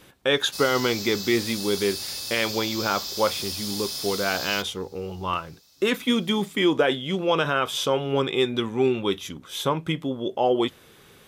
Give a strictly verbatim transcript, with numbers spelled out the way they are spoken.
Experiment, get busy with it, and when you have questions, you look for that answer online. If you do feel that you want to have someone in the room with you, some people will always